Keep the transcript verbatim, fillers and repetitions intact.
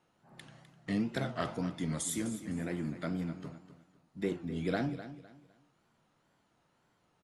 Entra a continuación en el ayuntamiento de Nigrán.